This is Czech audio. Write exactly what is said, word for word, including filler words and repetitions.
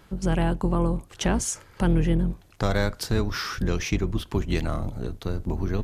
zareagovalo včas, pan Nužina? Ta reakce je už delší dobu zpožděná, to je bohužel